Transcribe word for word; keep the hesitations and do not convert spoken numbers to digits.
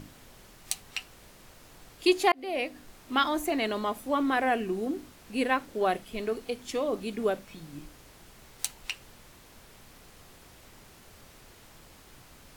Kich adek ma oseneno mafua maralum gi rakwar kendo e choo gidwa pie.